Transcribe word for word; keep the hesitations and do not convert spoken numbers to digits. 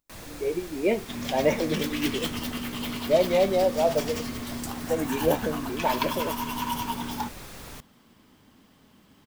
Vậy đi diễn, tại đây đi diễn. Nhớ nhớ nhớ có tụi tôi đi diễn diễn mạnh đó.